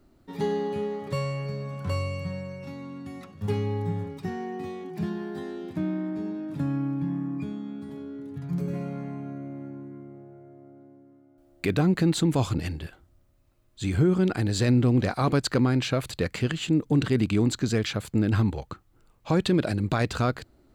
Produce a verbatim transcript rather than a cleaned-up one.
Gedanken zum Wochenende. Sie hören eine Sendung der Arbeitsgemeinschaft der Kirchen- und Religionsgesellschaften in Hamburg. Heute mit einem Beitrag